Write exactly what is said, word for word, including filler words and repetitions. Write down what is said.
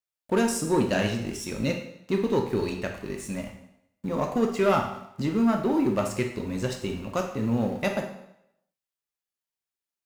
これはすごい大事ですよねっていうことを今日言いたくてですね。要はコーチは自分はどういうバスケットを目指しているのかっていうのをやっぱり